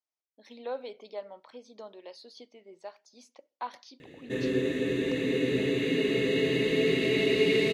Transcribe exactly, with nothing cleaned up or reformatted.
Rylov est également président de la Société des artistes Arkhip Quinty.